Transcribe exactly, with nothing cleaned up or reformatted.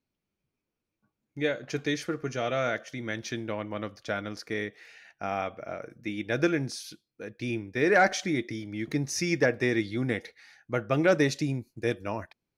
Yeah, Cheteshwar Pujara actually mentioned on one of the channels ke, uh, uh, the Netherlands uh, team, they're actually a team. You can see that they're a unit, but Bangladesh team, they're not.